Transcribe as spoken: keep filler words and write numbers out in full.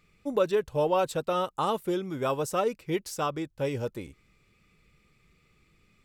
Budget હોવા છતાં આ ફિલ્મ વ્યાવસાયિક હિટ સાબિત થઈ હતી.